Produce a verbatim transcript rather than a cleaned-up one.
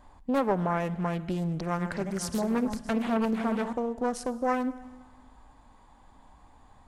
Never mind my being drunk at this moment and having had a whole glass of wine.